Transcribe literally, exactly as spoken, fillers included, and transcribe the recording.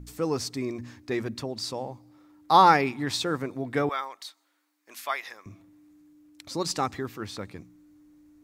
Philistine, David told Saul. I, your servant, will go out and fight him. So let's stop here for a second.